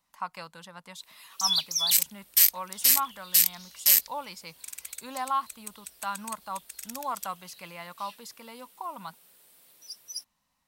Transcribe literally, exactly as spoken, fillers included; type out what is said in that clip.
hakeutuisivat, jos ammatinvaihdos nyt olisi mahdollinen ja miksei olisi. Yle Lahti jututtaa nuorta, nuorta opiskelijaa, joka opiskelee jo kolmatta